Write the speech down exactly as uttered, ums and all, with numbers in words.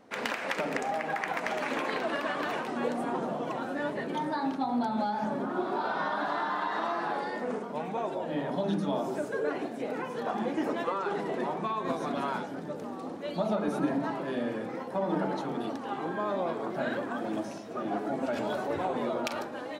皆さんこんばんは。ハンバーガー、えー、本日はハンバーガーがない。まずはですね、えー、玉野学長にハンバーガーを食べたいと思います。えー、今回は